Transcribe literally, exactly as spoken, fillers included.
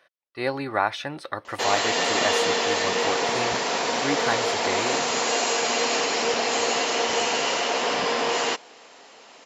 Daily rations are provided to S C P one fourteen three times a day.